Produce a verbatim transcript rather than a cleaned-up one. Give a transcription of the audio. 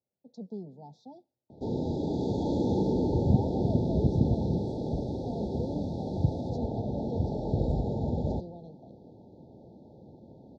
To be Russia?